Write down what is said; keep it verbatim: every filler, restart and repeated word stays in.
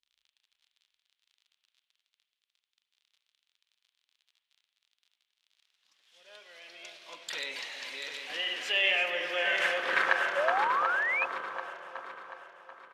Whatever, I mean. Okay. Yeah. I didn't say I was wearing